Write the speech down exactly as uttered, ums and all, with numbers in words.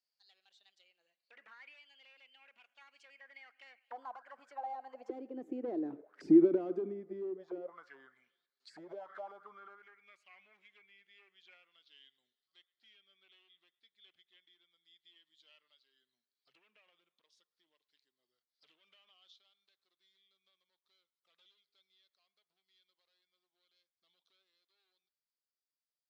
അല്ല വിമർശനം ചെയ്യുന്നത്. ഒരു ഭാര്യ എന്ന നിലയിൽ എന്നോട് ഭർത്താവ് ചെയ്തതിനെയൊക്കെ ഒന്ന് അപഗ്രഥിച്ചു കളയാമെന്ന് വിചാരിക്കുന്ന സീതയല്ല. സീത രാജനീതിയെ വിചാരണ ചെയ്യുന്നു. സീത അക്കാലത്ത് നിലവിലിരുന്ന സാമൂഹിക നീതിയെ വിചാരണ ചെയ്യുന്നു. വ്യക്തി എന്ന നിലയിൽ വ്യക്തിക്ക് ലഭിക്കേണ്ടിയിരുന്ന നീതിയെ വിചാരണ ചെയ്യുന്നു. അതുകൊണ്ടാണ് അതിന് പ്രസക്തി വർദ്ധിക്കുന്നത്. അതുകൊണ്ടാണ് ആശാന്റെ കൃതിയിൽ നിന്ന് നമുക്ക് കടലിൽ തങ്ങിയ കാന്തഭൂമി എന്ന് പറയുന്നത് പോലെ നമുക്ക് ഏതോ